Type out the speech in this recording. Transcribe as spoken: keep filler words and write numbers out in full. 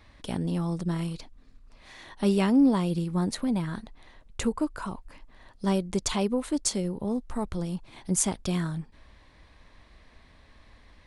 And the old maid. A young lady once went out, took a cock, laid the table for two all properly, and sat down.